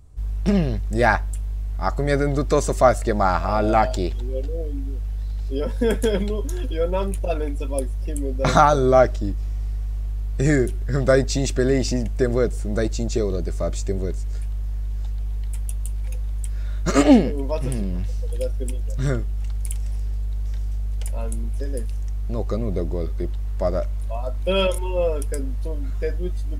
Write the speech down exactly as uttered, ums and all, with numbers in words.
Ia. Acum e rândul tot să faci schema aia, Unlucky. Eu nu, eu, nu, eu n-am talent să fac scheme, dar... Unlucky. Îmi dai cincisprezece lei și te învăț. Îmi dai cinci euro de fapt și te învăț. Învață și să vedească mintea. Am înțeles. Nu, că nu dă gol, că e para... Ba dă, mă, că tu te duci